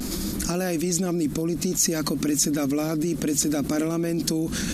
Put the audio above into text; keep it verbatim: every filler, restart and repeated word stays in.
ale aj významní politici ako predseda vlády, predseda parlamentu,